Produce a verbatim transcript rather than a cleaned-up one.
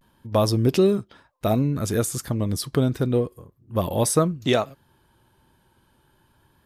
war so mittel. Dann, als erstes kam dann eine Super Nintendo, war awesome. Ja.